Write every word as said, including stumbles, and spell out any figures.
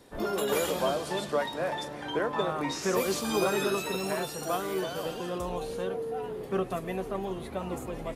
Ah, pero esos lugares ya los tenemos reservados, los eventos ya lo vamos a hacer, pero también estamos buscando pues